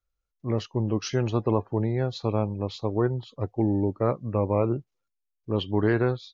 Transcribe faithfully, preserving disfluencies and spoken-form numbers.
Les conduccions de telefonia seran les següents a col·locar davall les voreres